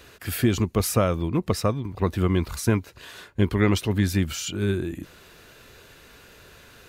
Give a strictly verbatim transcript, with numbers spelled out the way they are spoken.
que fez no passado, no passado relativamente recente, em programas televisivos.